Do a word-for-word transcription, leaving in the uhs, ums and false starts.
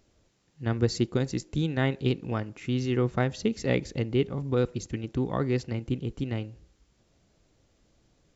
Number sequence IS T nine eight one three Zero five six X and Date of birth IS twenty two August nineteen eighty nine